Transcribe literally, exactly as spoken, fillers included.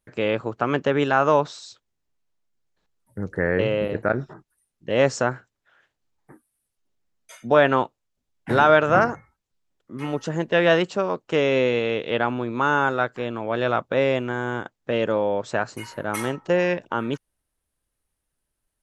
que justamente vi la dos Ok, ¿y qué de, tal? de esa. Bueno, la verdad, mucha gente había dicho que era muy mala, que no valía la pena, pero, o sea, sinceramente, a mí